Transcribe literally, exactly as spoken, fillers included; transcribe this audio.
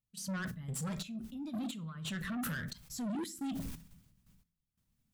Smart beds let you individualize your comfort, so you sleep